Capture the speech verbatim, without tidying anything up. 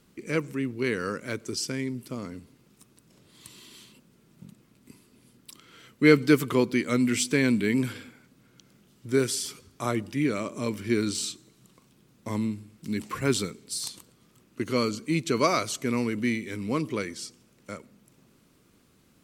everywhere at the same time. We have difficulty understanding this idea of his omnipresence because each of us can only be in one place at